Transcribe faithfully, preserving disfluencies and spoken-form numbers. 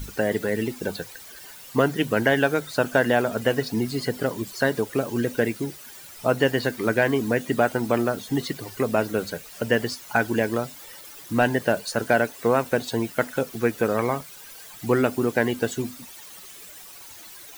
तयारी भइरहेको रहेछ। मन्त्री भण्डारी लगायत सरकार ल्याला अध्यादेश निजी क्षेत्र उत्साहित होक्ला उल्लेख गरेको अध्यादेशक लगानी मैत्री वातावरण बन्ला सुनिश्चित होक्ला बाजल रहेछ। अध्यादेश आगु लाग्ला मान्यता सरकारक प्रभावकारीसँग कटक उपयुक्त रहला बोल्ला कुरोकानी तसु